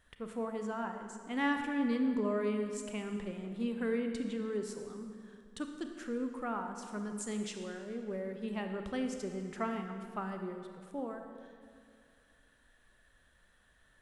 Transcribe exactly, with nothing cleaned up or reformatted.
before his eyes, and after an inglorious campaign he hurried to Jerusalem, took the true cross from its sanctuary, where he had replaced it in triumph five years before,